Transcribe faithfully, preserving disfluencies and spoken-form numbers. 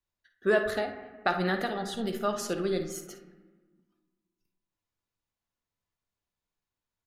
peu après par une intervention des forces loyalistes.